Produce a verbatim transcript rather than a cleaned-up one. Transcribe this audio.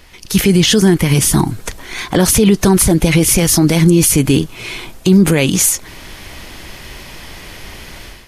qui fait des choses intéressantes. Alors c'est le temps de s'intéresser à son dernier C D, Embrace.